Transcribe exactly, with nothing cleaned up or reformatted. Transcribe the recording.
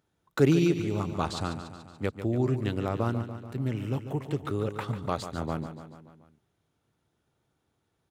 قریب یِوان باسان، مےٚ پوٗرٕ نٮ۪نگلاوان تہٕ مےٚ لۅکُٹ تہٕ غٲر اہم باسناوان۔